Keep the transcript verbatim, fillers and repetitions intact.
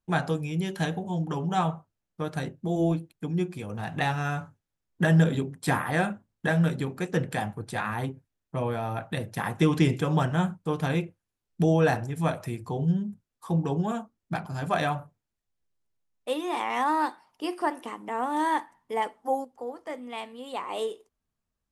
Mà tôi nghĩ như thế cũng không đúng đâu. Tôi thấy bôi giống như kiểu là đang đang lợi dụng Trải á, đang lợi dụng cái tình cảm của Trải rồi ờ, để Trải tiêu tiền cho mình á. Tôi thấy bôi làm như vậy thì cũng không đúng á. Bạn có thấy vậy không? Ý là á, cái khoảnh cảnh đó á là Bu cố tình làm như vậy.